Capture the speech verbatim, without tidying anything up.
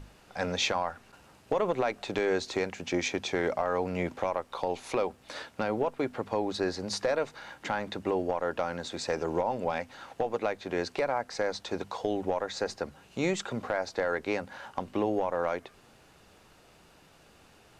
in the shower. What I would like to do is to introduce you to our own new product called Flow. Now what we propose is, instead of trying to blow water down, as we say, the wrong way, what we'd like to do is get access to the cold water system, use compressed air again and blow water out